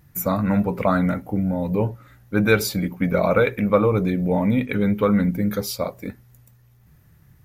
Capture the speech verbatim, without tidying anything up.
non potrà in alcun modo vedersi liquidare il valore dei buoni eventualmente incassati.